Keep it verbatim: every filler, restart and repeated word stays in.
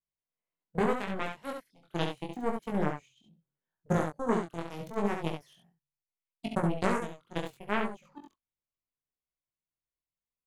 Były tam marchewki, które świeciły w ciemności, brokuły, które tańczyły na wietrze i pomidory, które śpiewały cichutko.